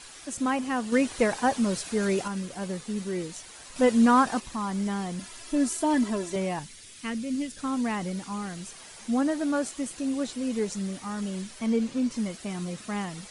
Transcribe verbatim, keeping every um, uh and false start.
This might have wreaked their utmost fury on the other Hebrews, but not upon Nun, whose son Hosea had been his comrade in arms, one of the most distinguished leaders in the army, and an intimate family friend.